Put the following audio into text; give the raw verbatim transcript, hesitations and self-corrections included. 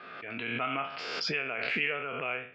Ja, und man macht sehr leicht Fehler dabei.